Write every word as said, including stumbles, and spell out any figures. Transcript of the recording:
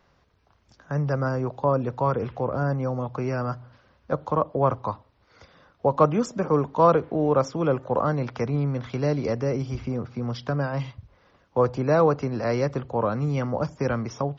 عندما يقال لقارئ القرآن يوم القيامة اقرأ وارقى. وقد يصبح القارئ رسول القرآن الكريم من خلال أدائه في في مجتمعه وتلاوة الآيات القرآنية مؤثرا بصوته